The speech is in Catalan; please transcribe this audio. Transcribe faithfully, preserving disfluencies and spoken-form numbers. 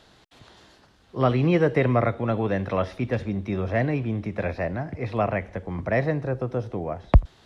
La línia de terme reconeguda entre les fites vint-i-dosena i vint-i-tresena és la recta compresa entre totes dues.